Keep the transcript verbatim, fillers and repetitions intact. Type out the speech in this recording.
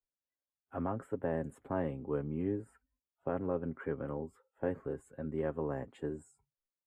Amongst the bands playing were Muse, Fun Lovin' Criminals, Faithless and The Avalanches.